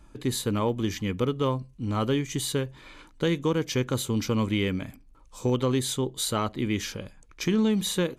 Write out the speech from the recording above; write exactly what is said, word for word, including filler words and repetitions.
Ti se na obližnje brdo, nadajući se da ih gore čeka sunčano vrijeme. Hodali su sat i više. Činilo im se